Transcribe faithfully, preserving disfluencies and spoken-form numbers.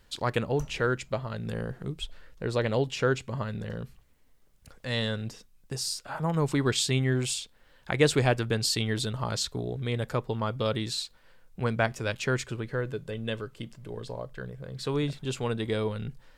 like an old church behind there. Oops. There's like an old church behind there. And this, I don't know if we were seniors. I guess we had to have been seniors in high school. Me and a couple of my buddies went back to that church because we heard that they never keep the doors locked or anything. So we just wanted to go and